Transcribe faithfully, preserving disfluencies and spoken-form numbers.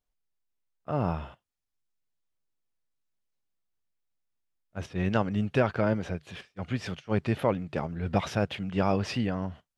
Ah, ah c'est énorme. L'Inter, quand même, ça... en plus, ils ont toujours été forts, l'Inter. Le Barça, tu me diras aussi, hein.